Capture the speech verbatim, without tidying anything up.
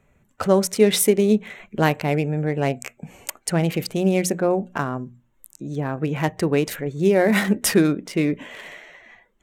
close to your city. Like I remember like twenty, fifteen years ago, um, yeah, we had to wait for a year to to